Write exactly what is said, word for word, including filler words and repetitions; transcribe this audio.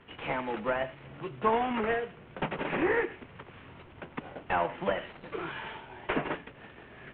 Camel breast. With dome head. L flips.